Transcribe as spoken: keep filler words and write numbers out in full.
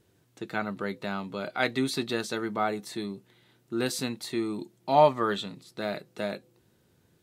to kind of break down. But I do suggest everybody to listen to all versions that that